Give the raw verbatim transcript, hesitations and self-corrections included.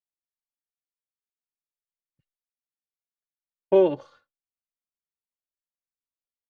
خوخ